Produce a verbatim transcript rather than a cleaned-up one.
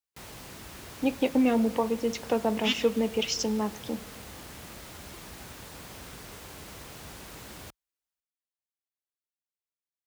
Nikt nie umiał mu powiedzieć, kto zabrał ślubny pierścień matki.